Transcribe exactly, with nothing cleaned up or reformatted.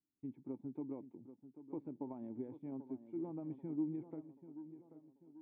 pięć procent obrotu. W postępowaniach wyjaśniających przyglądamy się również praktyce